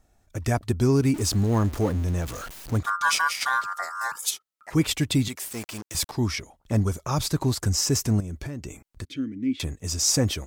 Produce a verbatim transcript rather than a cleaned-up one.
Adaptability is more important than ever. When conditions change within minutes, quick strategic thinking is crucial. And with obstacles consistently impending, determination is essential